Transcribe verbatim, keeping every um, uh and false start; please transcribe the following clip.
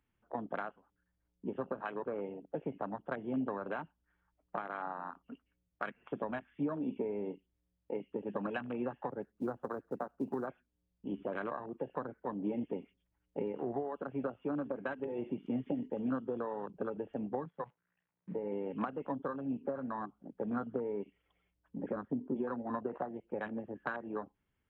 contratos. Y eso pues es algo que, pues, que estamos trayendo, ¿verdad? Para, para que se tome acción y que este, se tomen las medidas correctivas sobre este particular y se hagan los ajustes correspondientes. Eh, hubo otras situaciones, ¿verdad?, de deficiencia en términos de, lo, de los desembolsos, de más de controles internos, en términos de, de que no se incluyeron unos detalles que eran necesarios